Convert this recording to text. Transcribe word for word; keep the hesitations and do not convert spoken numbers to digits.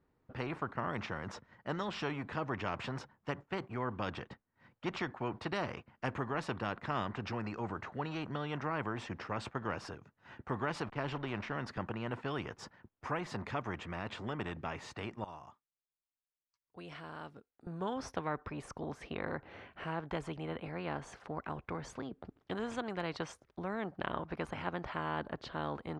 pay for car insurance, and they'll show you coverage options that fit your budget. Get your quote today at Progressive dot com to join the over twenty-eight million drivers who trust Progressive. Progressive Casualty Insurance Company and Affiliates. Price and coverage match limited by state law. We have most of our preschools here have designated areas for outdoor sleep. And this is something that I just learned now because I haven't had a child in